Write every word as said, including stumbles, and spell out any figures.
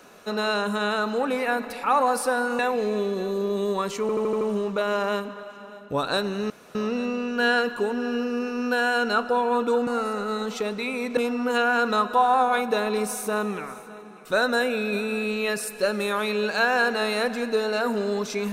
ناها ملئت حرسا وشهبا وأنا كنا نقعد من شديد منها مقاعد للسمع فمن يستمع الآن يجد له شهابا